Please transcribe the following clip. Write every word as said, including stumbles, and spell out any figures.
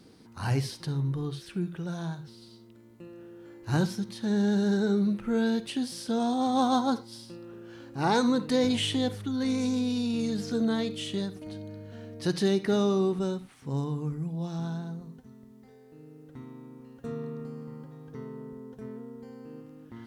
I stumble through glass as the temperature soars, and the day shift leaves the night shift to take over for a while.